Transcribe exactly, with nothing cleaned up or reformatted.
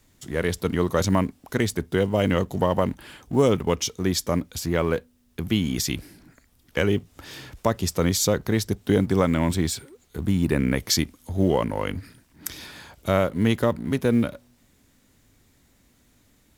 järjestön julkaiseman kristittyjen vainoja kuvaavan World Watch-listan sijalle viisi. Eli Pakistanissa kristittyjen tilanne on siis viidenneksi huonoin. Ää, Miika, miten